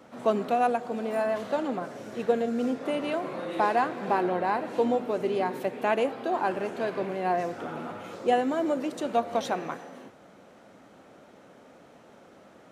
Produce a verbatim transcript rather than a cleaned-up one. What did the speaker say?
con todas las comunidades autónomas y con el Ministerio para valorar cómo podría afectar esto al resto de comunidades autónomas. Y además hemos dicho dos cosas más.